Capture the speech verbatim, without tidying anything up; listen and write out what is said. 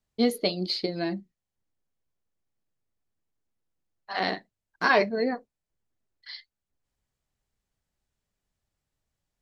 recente, né? É. Ah, que legal.